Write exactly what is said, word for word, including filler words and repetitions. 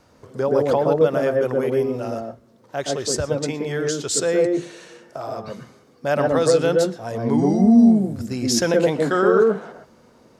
Bill, I call him, and I have been waiting uh, actually seventeen years to say, uh, Madam President, I move the Senate concur